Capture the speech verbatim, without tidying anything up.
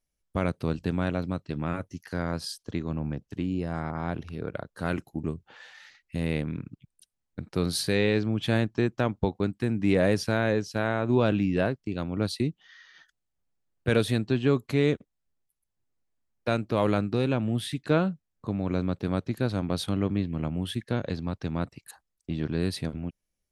para todo el tema de las matemáticas, trigonometría, álgebra, cálculo. Em, entonces, mucha gente tampoco entendía esa, esa dualidad, digámoslo así, pero siento yo que tanto hablando de la música como las matemáticas, ambas son lo mismo. La música es matemática. Y yo le decía mucho.